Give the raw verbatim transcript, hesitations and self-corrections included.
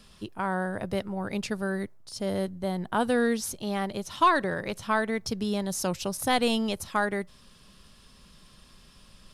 are a bit more introverted than others, and it's harder. It's harder to be in a social setting. It's harder